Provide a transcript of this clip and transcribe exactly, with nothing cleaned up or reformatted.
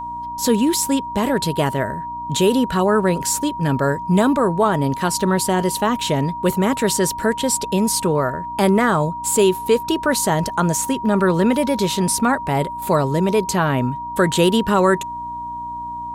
so you sleep better together. J D Power ranks Sleep Number number one in customer satisfaction with mattresses purchased in-store. And now, save fifty percent on the Sleep Number Limited Edition Smart Bed for a limited time. For J D Power